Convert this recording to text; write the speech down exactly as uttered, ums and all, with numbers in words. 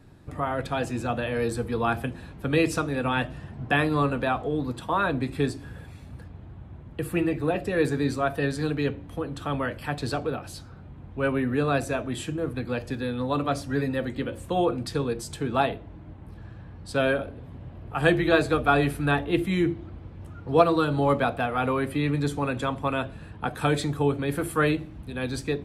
Prioritize these other areas of your life. And for me, it's something that I bang on about all the time, because if we neglect areas of these life, there's going to be a point in time where it catches up with us, where we realize that we shouldn't have neglected it. And a lot of us really never give it thought until it's too late. So I hope you guys got value from that. If you want to learn more about that, right, or if you even just want to jump on a, a coaching call with me for free, you know, just get